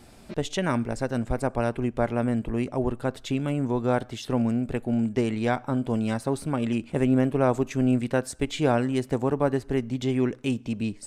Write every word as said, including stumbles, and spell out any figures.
Pe scena amplasată în fața Palatului Parlamentului au urcat cei mai în vogă artiști români precum Delia, Antonia sau Smiley. Evenimentul a avut și un invitat special, este vorba despre D J-ul A T B.